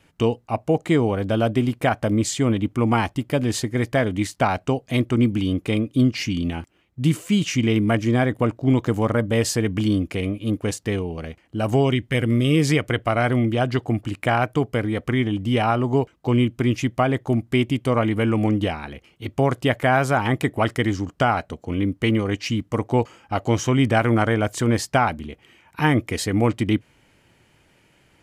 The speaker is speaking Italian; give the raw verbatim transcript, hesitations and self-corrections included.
a poche ore dalla delicata missione diplomatica del segretario di Stato Antony Blinken in Cina. Difficile immaginare qualcuno che vorrebbe essere Blinken in queste ore. Lavori per mesi a preparare un viaggio complicato per riaprire il dialogo con il principale competitor a livello mondiale e porti a casa anche qualche risultato, con l'impegno reciproco a consolidare una relazione stabile, anche se molti dei